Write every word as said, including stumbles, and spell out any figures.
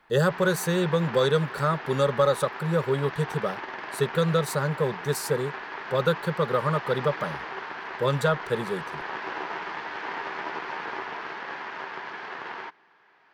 ଏହାପରେ ସେ ଏବଂ ବୈରମ୍ ଖାଁ ପୁନର୍ବାର ସକ୍ରିୟ ହୋଇଉଠିଥିବା ସିକନ୍ଦର ଶାହାଙ୍କ ଉଦ୍ଦେଶ୍ୟରେ ପଦକ୍ଷେପ ଗ୍ରହଣ କରିବା ପାଇଁ ପଞ୍ଜାବ ଫେରିଯାଇଥିଲେ ।